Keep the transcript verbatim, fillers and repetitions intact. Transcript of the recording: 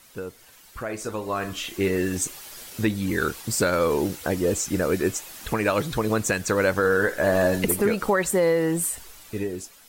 the price of a lunch is the year. So I guess, you know, it, it's twenty dollars and twenty-one cents or whatever. And it's three go- courses. It is.